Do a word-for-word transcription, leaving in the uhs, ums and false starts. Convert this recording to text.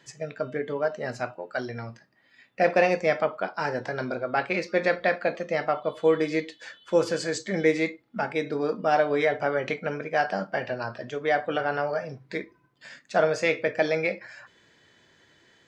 Second complete होगा तो यहाँ से आपको कर लेना होता है। टाइप करेंगे तो यहाँ पर आपका आ जाता है नंबर का। बाकी इस पर जब टाइप करते हैं तो यहाँ पर आपका फोर डिजिट फोर से सिक्सटीन डिजिट बाकी दो बारह वही अल्फ़ाबेटिक नंबर का आता है और पैटर्न आता है। जो भी आपको लगाना होगा इन चारों में से एक पे कर लेंगे।